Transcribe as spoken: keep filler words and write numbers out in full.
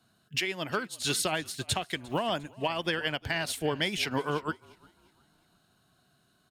Jalen Hurts decides to tuck and run while they're in a pass formation, or, or, or